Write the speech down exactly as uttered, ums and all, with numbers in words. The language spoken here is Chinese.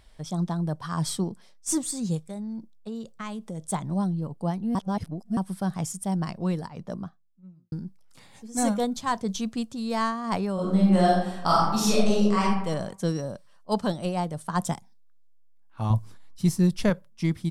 相当的趴数，是不是也跟 A I 的展望有关？因为大部分还是在买未来的嘛。嗯，是不是跟 Chat G P T 呀、啊，还有那个呃一些 A I 的这个 Open A I 的发展？好，其实 Chat G P